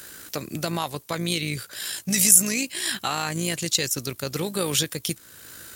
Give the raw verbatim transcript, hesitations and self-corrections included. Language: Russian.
там, дома вот по мере их новизны, они отличаются друг от друга, уже какие-то